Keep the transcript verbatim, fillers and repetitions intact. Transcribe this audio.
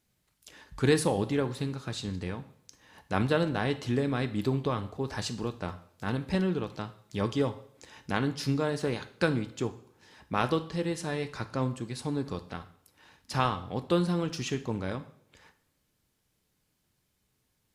그래서 어디라고 생각하시는데요? 남자는 나의 딜레마에 미동도 않고 다시 물었다. 나는 펜을 들었다. 여기요. 나는 중간에서 약간 위쪽, 마더 테레사에 가까운 쪽에 선을 그었다. 자, 어떤 상을 주실 건가요?